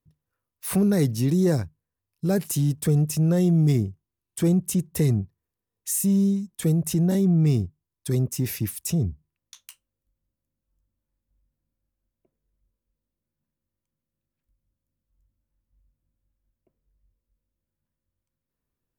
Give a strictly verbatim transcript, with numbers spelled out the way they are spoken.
fún Nàìjíríà láti twenty-nine May twenty ten sí twenty-nine May twenty fifteen.